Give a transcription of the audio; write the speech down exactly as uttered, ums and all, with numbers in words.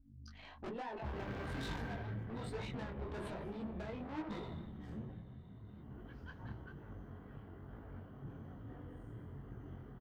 لا لا لا مفيش جزء احنا متفاهمين باينه.